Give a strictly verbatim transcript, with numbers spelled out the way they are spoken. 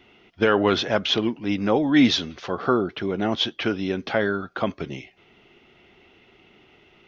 There was absolutely no reason for her to announce it to the entire company.